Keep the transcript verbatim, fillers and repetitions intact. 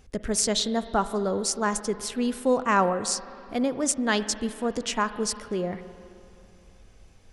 The procession of buffaloes lasted three full hours, and it was night before the track was clear.